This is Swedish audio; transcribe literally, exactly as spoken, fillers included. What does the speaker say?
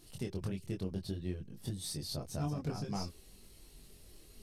riktigt och på riktigt då betyder ju fysiskt så att säga. Ja, att man,